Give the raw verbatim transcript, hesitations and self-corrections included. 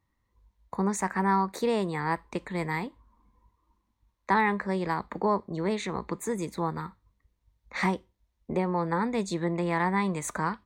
この魚をきれいに洗ってくれない？当然可以了。不過你為什麼不自己做呢？はい。でもなんで自分でやらないんですか？